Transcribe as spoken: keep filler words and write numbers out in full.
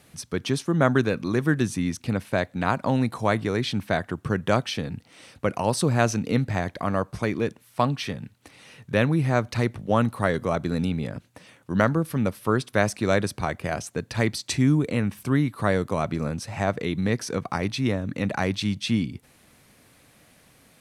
But just remember that liver disease can affect not only coagulation factor production, but also has an impact on our platelet function. Then we have type one cryoglobulinemia. Remember from the first vasculitis podcast that types two and three cryoglobulins have a mix of I G M and I G G.